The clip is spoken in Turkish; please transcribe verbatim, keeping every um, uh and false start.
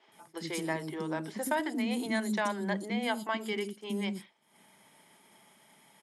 farklı şeyler diyorlar. Bu sefer de neye inanacağını, na ne yapman gerektiğini